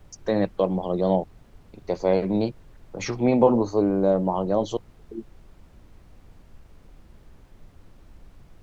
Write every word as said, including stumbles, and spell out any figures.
التاني بتوع المهرجانات. انت فاهمني؟ بشوف مين برضه في المهرجانات صوت.